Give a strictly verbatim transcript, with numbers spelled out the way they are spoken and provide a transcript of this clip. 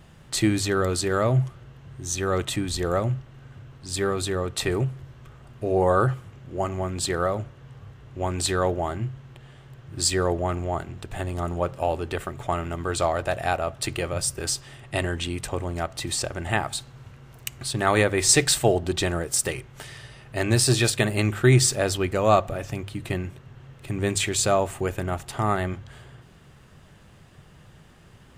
two zero zero, zero two zero, zero zero two, or one one zero, one zero one, zero one one, depending on what all the different quantum numbers are that add up to give us this energy totaling up to seven halves. So now we have a six-fold degenerate state. And this is just going to increase as we go up. I think you can convince yourself with enough time